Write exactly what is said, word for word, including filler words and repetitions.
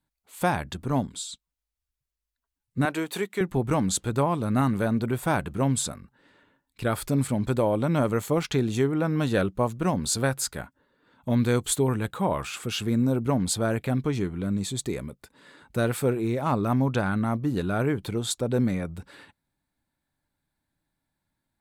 Färdbroms. När du trycker på bromspedalen använder du färdbromsen. Kraften från pedalen överförs till hjulen med hjälp av bromsvätska. Om det uppstår läckage försvinner bromsverkan på hjulen i systemet. Därför är alla moderna bilar utrustade med